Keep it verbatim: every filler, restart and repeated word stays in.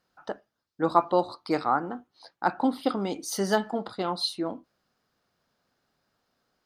le rapport Keiran a confirmé ces incompréhensions